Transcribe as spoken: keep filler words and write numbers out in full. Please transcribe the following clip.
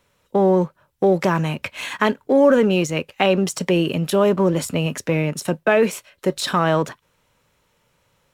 all organic. And all of the music aims to be enjoyable listening experience for both the child